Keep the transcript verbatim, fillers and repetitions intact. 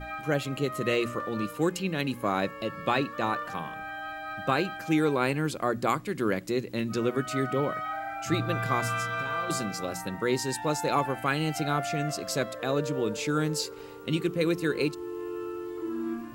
Compression kit today for only fourteen ninety-five at Byte dot com. Byte clear liners are doctor-directed and delivered to your door. Treatment costs thousands less than braces, plus they offer financing options, accept eligible insurance, and you could pay with your H